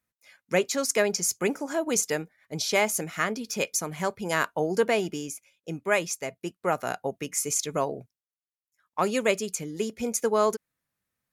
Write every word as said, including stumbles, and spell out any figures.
Rachel's going to sprinkle her wisdom and share some handy tips on helping our older babies embrace their big brother or big sister role. Are you ready to leap into the world?